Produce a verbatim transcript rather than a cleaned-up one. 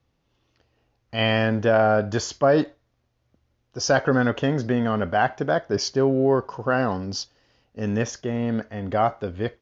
And uh, despite the Sacramento Kings being on a back-to-back, they still wore crowns in this game and got the victory.